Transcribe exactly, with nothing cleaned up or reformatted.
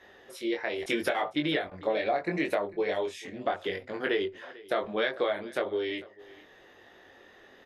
似係召集呢啲人過嚟啦，跟住就會有選拔嘅，咁佢哋就每一個人就會